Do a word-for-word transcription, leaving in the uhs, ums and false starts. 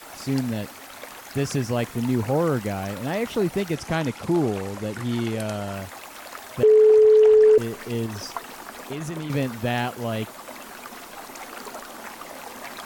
assume that this is like the new horror guy, and I actually think it's kind of cool that he uh, that it is isn't even that like